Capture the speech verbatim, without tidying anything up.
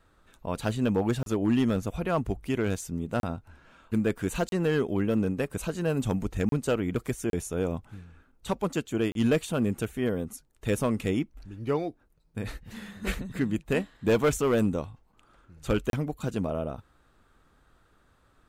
어, 자신의 머그샷을 올리면서 화려한 복귀를 했습니다. 근데 그 사진을 올렸는데 그 사진에는 전부 대문자로 이렇게 쓰여 있어요. 음. 첫 번째 줄에 election interference, 대선 개입. 민경욱. 네. 그 밑에 never surrender, 음. 절대 항복하지 말아라.